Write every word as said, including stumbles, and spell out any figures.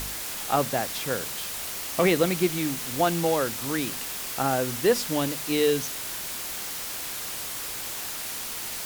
of that church. Okay, let me give you one more Greek. Uh, this one is